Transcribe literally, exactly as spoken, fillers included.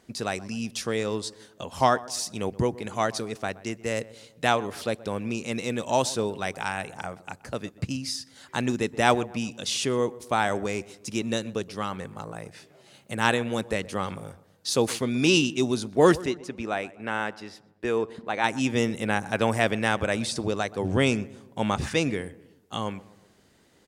until I leave trails of hearts, you know, broken hearts. So if I did that, that would reflect on me. And and also, like, I, I, I covet peace. I knew that that would be a surefire way to get nothing but drama in my life. And I didn't want that drama. So for me, it was worth it to be like, nah, just build. Like, I even, and I, I don't have it now, but I used to wear like a ring on my finger. Um,